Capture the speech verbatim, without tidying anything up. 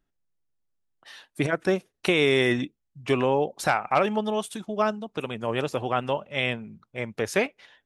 Fíjate que yo lo, o sea, ahora mismo no lo estoy jugando, pero mi novia lo está jugando en, en P C